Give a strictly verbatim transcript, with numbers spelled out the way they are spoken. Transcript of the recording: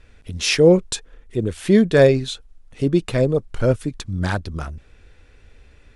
In short, in a few days he became a perfect madman.